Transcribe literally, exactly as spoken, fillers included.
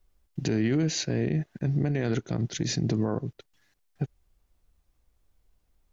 The U S A and many other countries in the world have